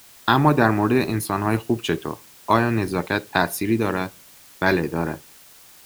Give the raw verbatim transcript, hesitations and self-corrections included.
اما در مورد انسان های خوب چطور؟ آیا نزاکت تأثیری دارد؟ بله دارد.